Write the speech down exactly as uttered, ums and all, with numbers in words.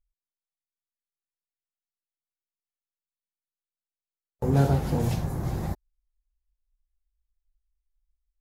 올라갔죠.